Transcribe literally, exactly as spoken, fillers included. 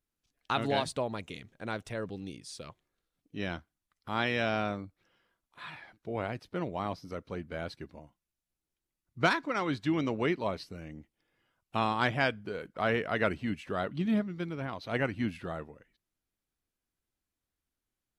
I've okay. lost all my game, and I have terrible knees. So, yeah, I uh, boy, it's been a while since I played basketball. Back when I was doing the weight loss thing, uh, I had uh, I I got a huge drive. You haven't been to the house. I got a huge driveway.